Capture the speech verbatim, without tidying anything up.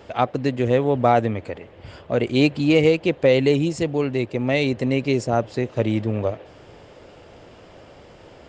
अक़्द जो है वो बाद में करे। और एक ये है कि पहले ही से बोल दे कि मैं इतने के हिसाब से ख़रीदूँगा।